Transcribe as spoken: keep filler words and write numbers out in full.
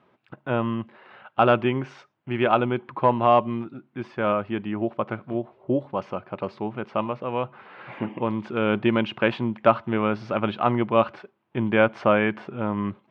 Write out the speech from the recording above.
Ähm, allerdings, wie wir alle mitbekommen haben, ist ja hier die Hochwasser, Hochwasserkatastrophe, jetzt haben wir es aber. Und äh, dementsprechend dachten wir, es ist einfach nicht angebracht, in der Zeit ähm,